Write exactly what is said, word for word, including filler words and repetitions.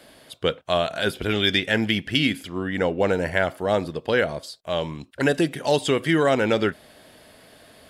but uh, as potentially the M V P through, you know, one and a half rounds of the playoffs. Um, and I think also if he were on another